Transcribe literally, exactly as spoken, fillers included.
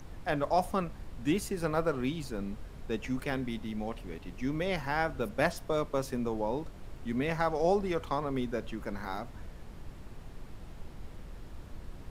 And often this is another reason that you can be demotivated. You may have the best purpose in the world. You may have all the autonomy that you can have,